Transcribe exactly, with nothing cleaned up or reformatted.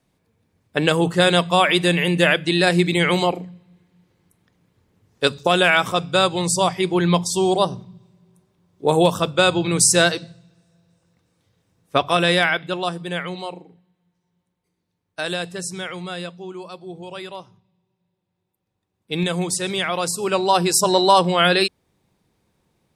أنه كان قاعدا عند عبد الله بن عمر، اطلع خباب صاحب المقصورة وهو خباب بن السائب، فقال: يا عبد الله بن عمر، ألا تسمع ما يقول أبو هريرة؟ إنه سمع رسول الله صلى الله عليه